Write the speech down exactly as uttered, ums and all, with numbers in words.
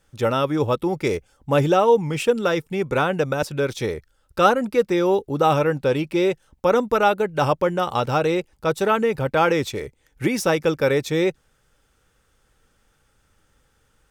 જણાવ્યું હતું કે, મહિલાઓ મિશન લાઇફની બ્રાન્ડ એમ્બેસેડર છે, કારણ કે તેઓ, ઉદાહરણ તરીકે, પરંપરાગત ડહાપણના આધારે કચરાને ઘટાડે છે, રિસાયકલ કરે છે